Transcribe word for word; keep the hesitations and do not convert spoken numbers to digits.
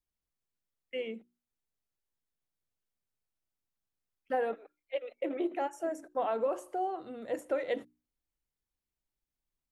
Sí, claro. En, en mi caso es como agosto, mm, estoy en...